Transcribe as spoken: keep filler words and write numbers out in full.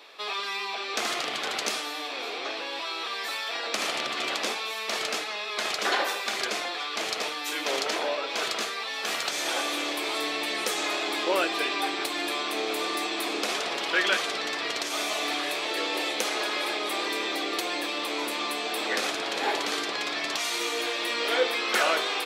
Hyggelig. Takk.